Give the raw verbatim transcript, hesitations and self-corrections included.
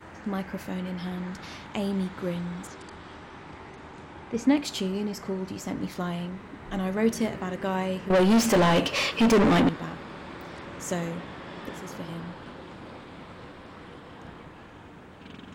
Microphone in hand, Amy grins. This next tune is called You Sent Me Flying, and I wrote it about a guy who I used to like who didn't like me back. So, this is for him.